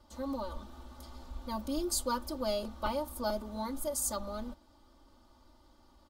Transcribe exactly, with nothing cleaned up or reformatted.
turmoil. Now being swept away by a flood warns that someone